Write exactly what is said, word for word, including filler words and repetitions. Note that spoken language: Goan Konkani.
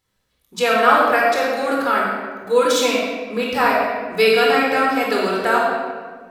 जेवणा उपरांतचें गूळ खाण, गोडशें, मिठाय, वेगन आयटम हें दवरता ?